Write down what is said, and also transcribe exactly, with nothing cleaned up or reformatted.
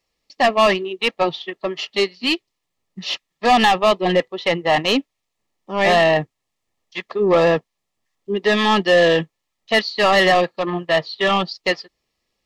Avoir une idée parce que, comme je te dis, je peux en avoir dans les prochaines années. Ouais. Euh, du coup, euh, je me demande euh, quelles seraient les recommandations, quelles